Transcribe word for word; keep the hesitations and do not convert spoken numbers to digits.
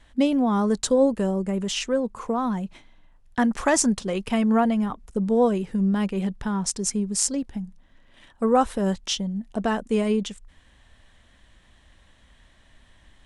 Meanwhile, the tall girl gave a shrill cry, and presently came running up the boy whom Maggie had passed as he was sleeping, a rough urchin about the age of